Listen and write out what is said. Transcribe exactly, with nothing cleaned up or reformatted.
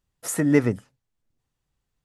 نفس الليفل.